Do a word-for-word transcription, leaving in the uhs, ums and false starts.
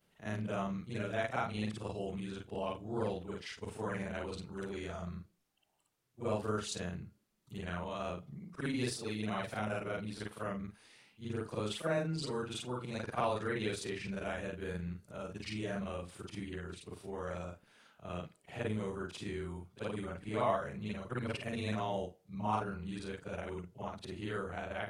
And, um, you know, that got me into the whole music blog world, which beforehand I wasn't really um, well-versed in. You know, uh, previously, you know, I found out about music from either close friends or just working at the college radio station that I had been uh, the G M of for two years before uh, uh, heading over to W N P R. And, you know, pretty much any and all modern music that I would want to hear or have access